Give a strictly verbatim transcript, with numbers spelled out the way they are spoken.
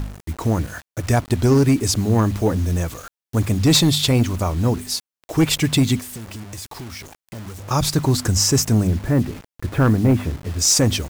every corner, adaptability is more important than ever. When conditions change without notice, quick strategic thinking is crucial. And with obstacles consistently impending, determination is essential.